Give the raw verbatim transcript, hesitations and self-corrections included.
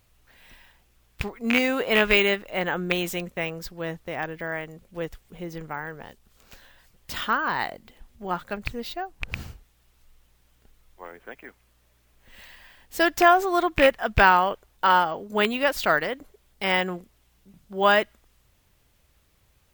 new, innovative, and amazing things with the editor and with his environment. Todd, welcome to the show. Why, thank you. So tell us a little bit about uh, when you got started and what